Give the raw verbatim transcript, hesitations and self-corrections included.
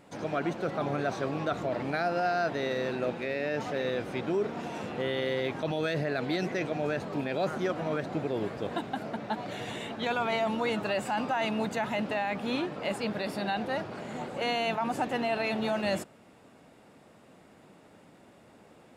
Como has visto, estamos en la segunda jornada de lo que es eh, Fitur. Eh, ¿Cómo ves el ambiente? ¿Cómo ves tu negocio? ¿Cómo ves tu producto? Yo lo veo muy interesante, hay mucha gente aquí, es impresionante. Eh, vamos a tener reuniones